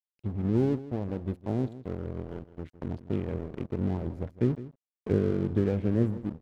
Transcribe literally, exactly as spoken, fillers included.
qui voulait pour la défense, euh, que je commençais euh, également à exercer, euh, de la jeunesse